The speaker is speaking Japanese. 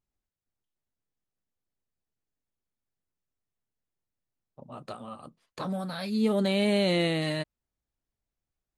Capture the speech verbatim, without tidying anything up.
またまたもないよね。